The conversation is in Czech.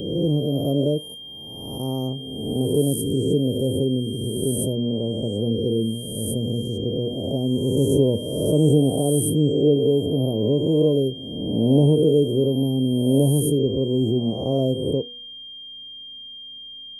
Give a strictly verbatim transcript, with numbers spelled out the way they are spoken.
Samozřejmě károsní field goal hrál velkou roli, mohlo to být vyrovnání, mohlo se do prodloužení, ale to